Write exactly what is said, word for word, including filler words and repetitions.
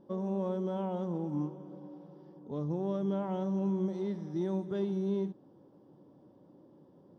وهو معهم وهو معهم إذ يبيت